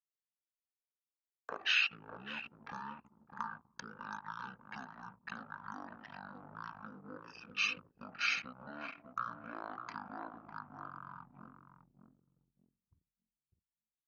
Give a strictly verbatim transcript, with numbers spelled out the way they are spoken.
Asumir que el poderío territorial reunido bajo su persona iba a quedar dividido.